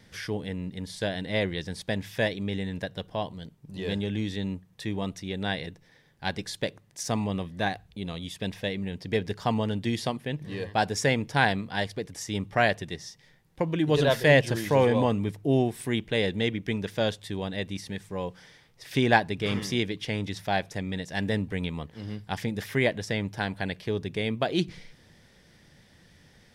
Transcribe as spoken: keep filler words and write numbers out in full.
short in, in certain areas and spend thirty million in that department. Yeah. When you're losing two one to United, I'd expect someone of that, you know, you spend thirty million to be able to come on and do something. Yeah. But at the same time, I expected to see him prior to this. Probably wasn't fair to throw him well. on with all three players. Maybe bring the first two on, Eddie Smith Rowe, feel out the game, see if it changes five, ten minutes, and then bring him on. Mm-hmm. I think the three at the same time kind of killed the game. But he...